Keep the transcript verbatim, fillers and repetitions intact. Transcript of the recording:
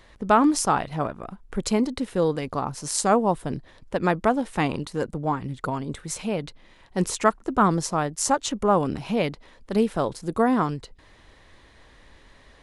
The Barmecide, however, pretended to fill their glasses so often that my brother feigned that the wine had gone into his head, and struck the Barmecide such a blow on the head that he fell to the ground.